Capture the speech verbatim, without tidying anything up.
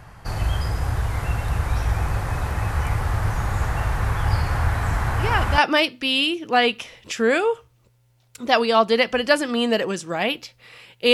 Yeah, that might be like true that we all did it, but it doesn't mean that it was right.